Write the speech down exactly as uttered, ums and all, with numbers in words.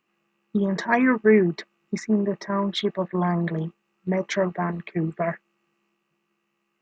The entire route is in the Township of Langley, Metro Vancouver.